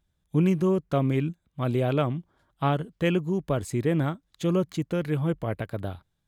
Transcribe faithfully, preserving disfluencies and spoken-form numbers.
ᱩᱱᱤ ᱫᱚ ᱛᱟᱢᱤᱞ, ᱢᱟᱞᱚᱭᱟᱞᱚᱢ ᱟᱨ ᱛᱮᱞᱮᱜᱩ ᱯᱟᱹᱨᱥᱤ ᱨᱮᱱᱟᱜ ᱪᱚᱞᱚᱛ ᱪᱤᱛᱟᱹᱨ ᱨᱮᱦᱚᱸᱭ ᱯᱟᱴ ᱟᱠᱟᱫᱟ ᱾